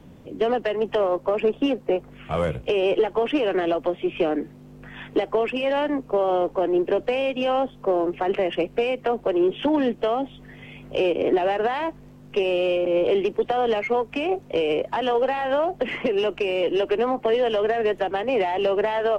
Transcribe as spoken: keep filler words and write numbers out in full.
Yo me permito corregirte. A ver. Eh, la corrieron a la oposición. La corrieron con, con improperios, con falta de respeto, con insultos. Eh, la verdad que el diputado Larroque eh, ha logrado lo que lo que no hemos podido lograr de otra manera. Ha logrado